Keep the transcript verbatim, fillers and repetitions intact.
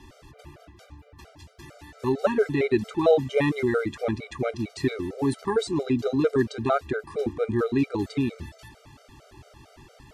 The letter dated the twelfth of January twenty twenty-two was personally delivered to Doctor Koop and her legal team.